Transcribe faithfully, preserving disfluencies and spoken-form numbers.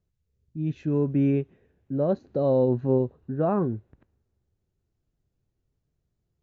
It should be lots of uh, wrong.